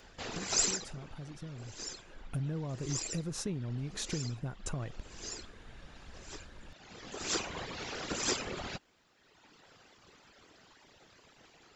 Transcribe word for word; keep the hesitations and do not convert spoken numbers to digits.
Each type has its own, and no other is ever seen on the extreme of that type.